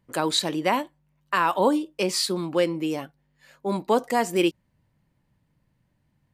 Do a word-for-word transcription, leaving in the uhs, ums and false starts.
Causalidad a Hoy es un buen día, un podcast dirigido